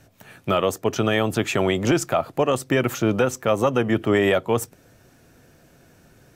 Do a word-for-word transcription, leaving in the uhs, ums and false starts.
Na rozpoczynających się igrzyskach po raz pierwszy deska zadebiutuje jako